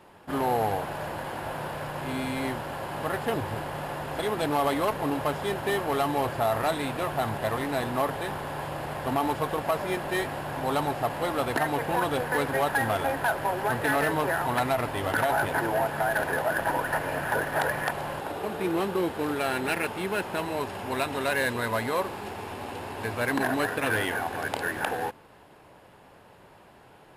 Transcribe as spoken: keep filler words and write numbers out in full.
Y por reacción, salimos de Nueva York con un paciente, volamos a Raleigh, Durham, Carolina del Norte, tomamos otro paciente, volamos a Puebla, dejamos uno, después Guatemala. Continuaremos con la narrativa. Gracias. Continuando con la narrativa, estamos volando el área de Nueva York. Les daremos muestra de ello.